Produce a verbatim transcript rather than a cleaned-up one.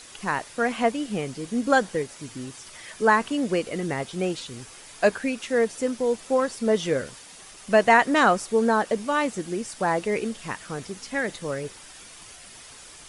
cat for a heavy-handed and bloodthirsty beast, lacking wit and imagination, a creature of simple force majeure. But that mouse will not advisedly swagger in cat-haunted territory.